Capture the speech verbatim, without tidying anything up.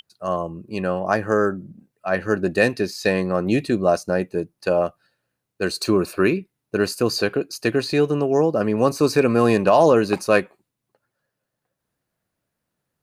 Um, you know, I heard I heard the dentist saying on YouTube last night that uh, there's two or three that are still sticker, sticker sealed in the world. I mean, once those hit a million dollars, it's like